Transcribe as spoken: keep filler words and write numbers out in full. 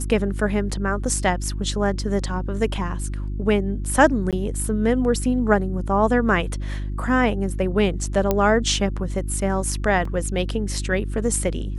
given for him to mount the steps which led to the top of the cask, when, suddenly, some men were seen running with all their might, crying as they went that a large ship with its sails spread was making straight for the city.